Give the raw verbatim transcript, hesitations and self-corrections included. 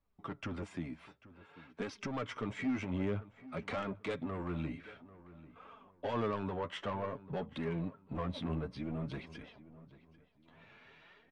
To the thief. There's too much confusion here, I can't get no relief. All Along the Watchtower, Bob Dylan, neunzehnhundertsiebenundsechzig.